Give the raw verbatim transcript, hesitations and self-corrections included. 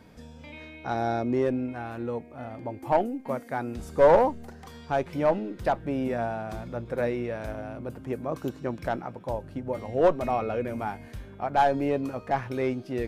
miền lục bỏng phóng quạt can sco hai nhóm chập vì đàn trai bật tập hiệp đó cứ nhóm can áp có keyboard là hốt mà đỏ lớn nữa mà ở đại miền ở cả lên chỉ